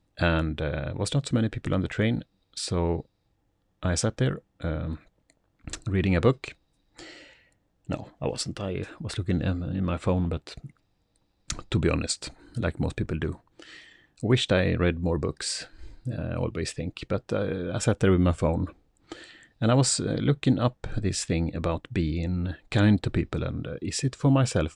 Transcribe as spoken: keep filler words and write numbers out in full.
and uh, was not so many people on the train, so I sat there um, reading a book. No, I wasn't. I was looking in my phone, but to be honest, like most people do, I wished I read more books, uh, I always think, but uh, I sat there with my phone, and I was uh, looking up this thing about being kind to people, and uh, is it for myself